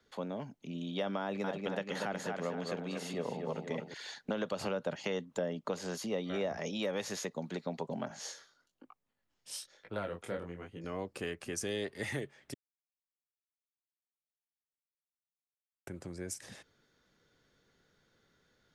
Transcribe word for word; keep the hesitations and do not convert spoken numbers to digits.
teléfono y llama a alguien de repente a quejarse por algún servicio o porque no le pasó la tarjeta y cosas así, ahí, ahí a veces se complica un poco más. Claro, claro, me imagino que, que ese, entonces,